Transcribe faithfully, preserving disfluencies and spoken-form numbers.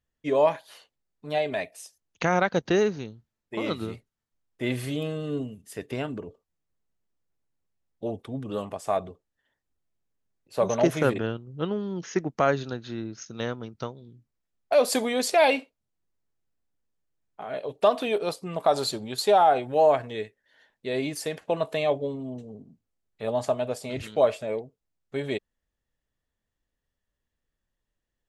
York em IMAX. Caraca, teve? Quando? Teve. Teve em setembro, outubro do ano passado. Só Não que eu não fiquei fui ver. sabendo. Eu não sigo página de cinema, então. Ah, eu sigo o U C I. Ah, eu, tanto, eu- no caso, eu sigo U C I, Warner. E aí, sempre quando tem algum relançamento assim, eles Uhum. postam, né? Eu fui ver.